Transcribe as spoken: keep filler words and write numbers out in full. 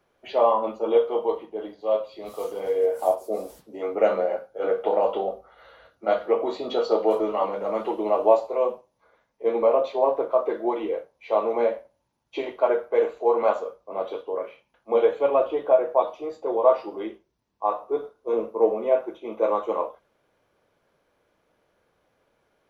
Și am înțeles că vă fidelizați încă de acum, din vreme, electoratul. Mi-ar fi plăcut sincer să văd în amendamentul dumneavoastră enumerat și o altă categorie, și anume cei care performează în acest oraș. Mă refer la cei care fac cinste orașului, atât în România cât și internațional.